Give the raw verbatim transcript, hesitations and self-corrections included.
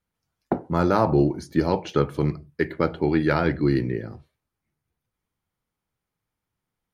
Malabo ist die Hauptstadt von Äquatorialguinea.